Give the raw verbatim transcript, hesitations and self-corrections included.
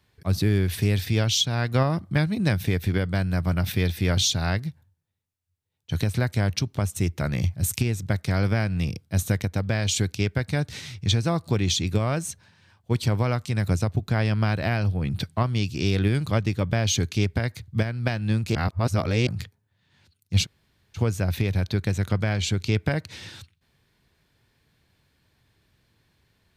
az ő férfiassága, mert minden férfiben benne van a férfiasság, csak ezt le kell csupaszítani, ezt kézbe kell venni, ezeket a belső képeket, és ez akkor is igaz, hogyha valakinek az apukája már elhunyt. Amíg élünk, addig a belső képekben bennünk hazalénk. És hozzáférhetők ezek a belső képek.